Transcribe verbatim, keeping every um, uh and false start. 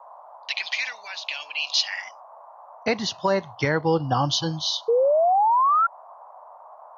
The computer was going insane. It displayed garbled nonsense.